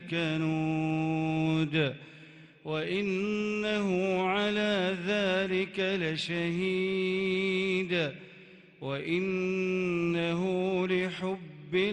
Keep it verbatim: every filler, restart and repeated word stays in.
كنود وإنه على ذلك لشهيد وإنه لحب